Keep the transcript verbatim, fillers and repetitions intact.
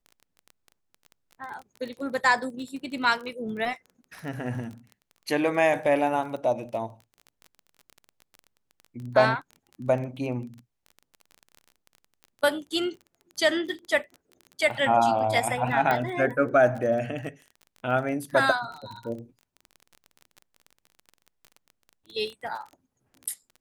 हाँ बिल्कुल बता दूंगी क्योंकि दिमाग में घूम रहा है। चलो मैं पहला नाम बता देता हूँ। बन हाँ। बंकिम। बंकिम चंद्र चट चटर्जी कुछ हाँ ऐसा ही नाम है हाँ, ना, है ना? चट्टोपाध्याय। हाँ मीन्स पता है हाँ सबको। यही था।